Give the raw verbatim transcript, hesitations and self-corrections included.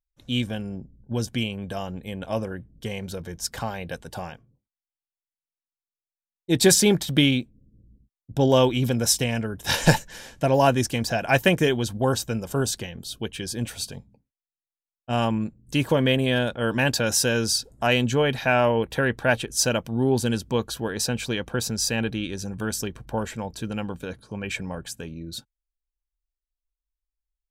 even was being done in other games of its kind at the time. It just seemed to be below even the standard that, that a lot of these games had. I think that it was worse than the first games, which is interesting. Um, Decoy Mania or Manta says, I enjoyed how Terry Pratchett set up rules in his books where essentially a person's sanity is inversely proportional to the number of exclamation marks they use.